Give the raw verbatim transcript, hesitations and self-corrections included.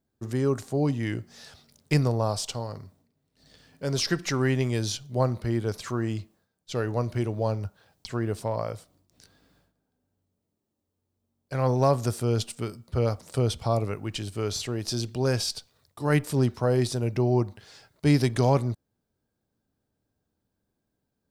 revealed for you in the last time. And the scripture reading is First Peter three, sorry, First Peter one, three to five. And I love the first first part of it, which is verse three. It says, "Blessed, gratefully praised and adored be the God and